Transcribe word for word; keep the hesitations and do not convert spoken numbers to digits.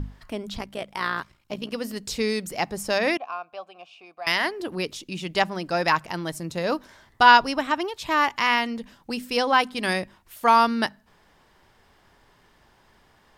Can check it out. I think it was the Tubes episode, um, Building a Shoe Brand, which you should definitely go back and listen to. But we were having a chat and we feel like, you know, from